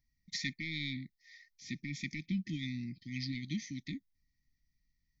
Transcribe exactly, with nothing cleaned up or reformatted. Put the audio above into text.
C'est pas, c'est pas, c'est pas tout pour un, pour un joueur de foot, hein.